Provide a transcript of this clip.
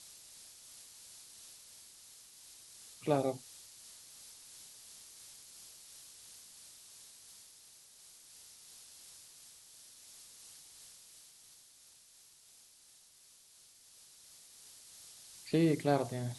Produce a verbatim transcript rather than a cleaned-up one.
Claro. Sí, claro, tienes